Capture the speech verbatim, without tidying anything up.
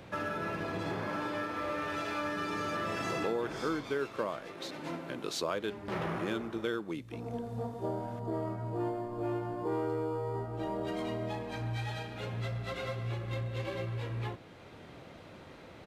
The Lord heard their cries and decided to end their weeping.